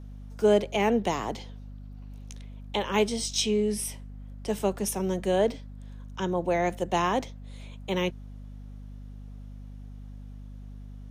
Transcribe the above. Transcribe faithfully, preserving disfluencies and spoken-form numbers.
good and bad. And I just choose to focus on the good. I'm aware of the bad, and I